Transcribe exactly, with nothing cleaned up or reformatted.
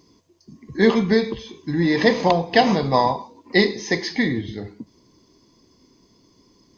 Hurlbut lui répond calmement et s'excuse.